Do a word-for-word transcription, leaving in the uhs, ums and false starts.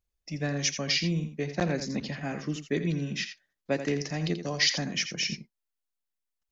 دیدنش باشی بهتر از اینه که هر روز ببینیش و دلتنگ داشتنش باشی.